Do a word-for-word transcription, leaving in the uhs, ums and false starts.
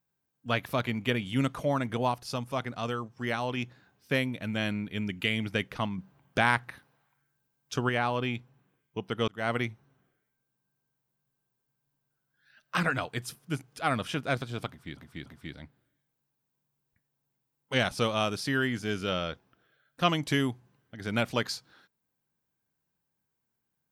like fucking get a unicorn and go off to some fucking other reality thing, and then in the games they come back to reality. Whoop, there goes gravity. I don't know. It's I don't know. Shit, that's just fucking confusing, confusing, confusing. But yeah, so uh, the series is uh, coming to, like I said, Netflix.